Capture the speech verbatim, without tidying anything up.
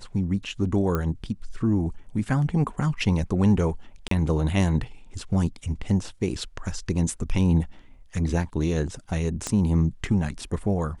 As we reached the door and peeped through, we found him crouching at the window, candle in hand, his white, intense face pressed against the pane, exactly as I had seen him two nights before.